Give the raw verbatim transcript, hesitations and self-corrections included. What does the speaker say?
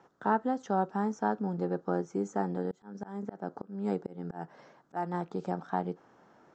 قبل از چهار پنج ساعت مونده به بازی زن داداشم زنگ زد و گفت میای بریم و ونک یکم خرید.